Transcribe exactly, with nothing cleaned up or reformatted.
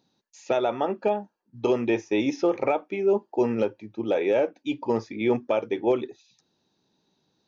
Salamanca, donde se hizo rápido con la titularidad y consiguió un par de goles.